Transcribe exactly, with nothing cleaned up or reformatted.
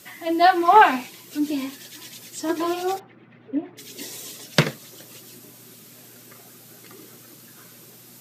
And then more. Okay. So tayo. Yeah.